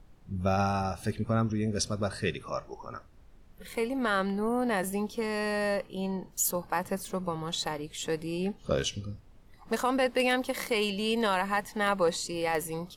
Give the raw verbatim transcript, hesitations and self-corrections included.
و فکر میکنم روی این قسمت باید خیلی کار بکنم. خیلی ممنون از اینکه این صحبتت رو با ما شریک شدی. خواهش میکنم. میخوام بهت بگم که خیلی ناراحت نباشی از این